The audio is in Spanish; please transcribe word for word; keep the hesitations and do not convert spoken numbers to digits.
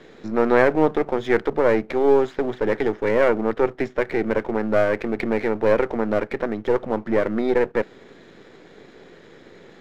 ¿No, no hay algún otro concierto por ahí que vos te gustaría que yo fuera? ¿Algún otro artista que me recomendara, que me, que me, que me pueda recomendar que también quiero como ampliar mi repertorio?